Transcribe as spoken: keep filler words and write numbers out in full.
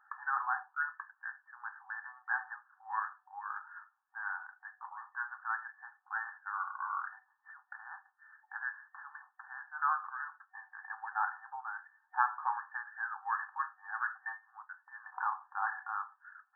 you don't like think there's too much living back and forth, or the, the group doesn't feel like it's safe place, or, or it's too big, and there's just too many kids in our group, and, and we're not able to have conversation, or if we're ever connecting with a student outside of